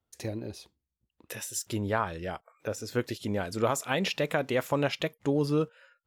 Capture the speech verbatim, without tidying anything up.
extern ist. Das ist genial, ja. Das ist wirklich genial. Also du hast einen Stecker, der von der Steckdose